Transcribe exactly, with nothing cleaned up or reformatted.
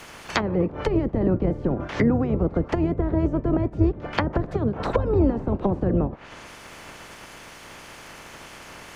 Avec Toyota Location, louez votre Toyota Race automatique à partir de trois mille neuf cents francs seulement.